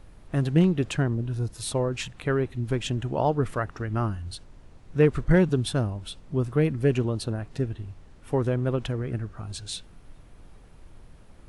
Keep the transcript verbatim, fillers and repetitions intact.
and being determined that the sword should carry conviction to all refractory minds, they prepared themselves, with great vigilance and activity, for their military enterprises.